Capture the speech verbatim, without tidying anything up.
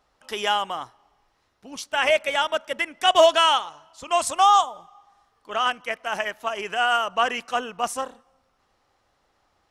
क़ियामा, पूछता है क़यामत के दिन कब होगा। सुनो सुनो, कुरान कहता है फ़इज़ा बरिक़ल बसर,